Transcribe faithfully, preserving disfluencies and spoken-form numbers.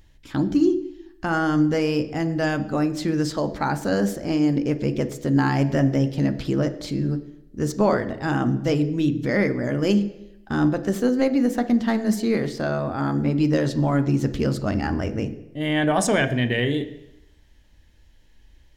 county. Um, they end up going through this whole process, and if it gets denied, then they can appeal it to this board. Um, they meet very rarely, um, but this is maybe the second time this year, so um, maybe there's more of these appeals going on lately. And also happening today,